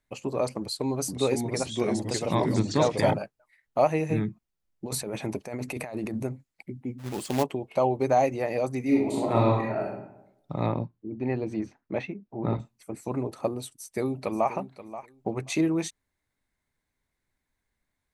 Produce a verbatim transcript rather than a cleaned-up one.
مشروطة اصلا، بس هم بس بس ادوها هم اسم كده بس ادوها عشان اسم كده منتشرة في اه عشان مصر بالظبط وبتاع. يعني. اه هي هي. مم. بص يا باشا، انت بتعمل كيك عادي جدا، بقسماط وبتاع وبيض عادي يعني، قصدي دي بقسماط اه وهي اه والدنيا لذيذة ماشي، اه وفي الفرن وتخلص وتستوي وتطلعها، وبتشيل الوش.